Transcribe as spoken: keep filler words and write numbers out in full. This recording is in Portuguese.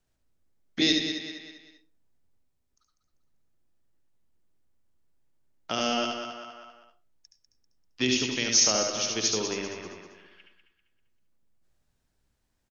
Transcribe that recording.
P. Ah, deixa eu pensar, deixa eu ver se eu lembro.